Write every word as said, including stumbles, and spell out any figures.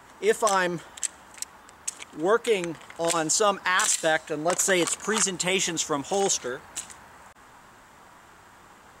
if I'm working on some aspect, and let's say it's presentations from Holster,